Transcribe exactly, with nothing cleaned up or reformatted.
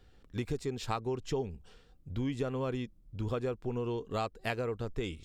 লিখেছেন সাগর চৌং। দুই জানুয়ারি, দুহাজার পনেরো রাত এগারোটা তেইশ।